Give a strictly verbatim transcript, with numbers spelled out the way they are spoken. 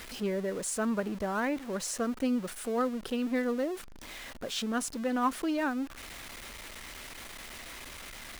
here there was somebody died or something before we came here to live, but she must have been awfully young.